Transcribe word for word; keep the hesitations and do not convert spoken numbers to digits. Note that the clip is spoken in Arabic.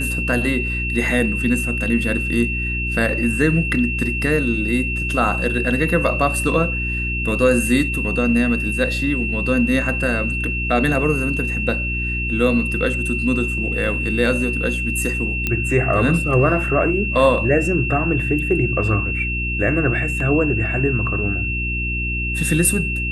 تحط عليه ريحان، وفي ناس تحط عليه مش عارف ايه. فازاي ممكن التركايه اللي ايه تطلع الر- انا كده كده بعرف اسلقها. موضوع الزيت، وموضوع ان هي ما تلزقش، وموضوع ان هي حتى ممكن بعملها برضه زي ما انت بتحبها، اللي هو ما بتبقاش بتتمضغ في بقي قوي، اللي هي قصدي ما بتبقاش بتسيح في بقي. بتسيح. اه بص، تمام. هو انا في رايي اه. لازم طعم الفلفل يبقى ظاهر، لان انا بحس هو اللي بيحلي المكرونه. فلفل اسود.